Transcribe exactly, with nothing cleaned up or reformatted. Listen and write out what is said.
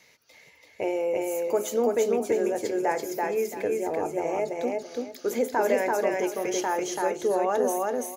É, continuam permitidas as atividades físicas e ao aberto. Os restaurantes vão ter que fechar às dezoito horas.